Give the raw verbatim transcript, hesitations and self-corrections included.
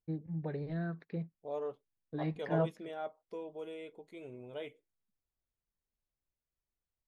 बढ़िया है आपके। और आपके लाइक आप। हॉबीज में आप तो बोले कुकिंग, राइट?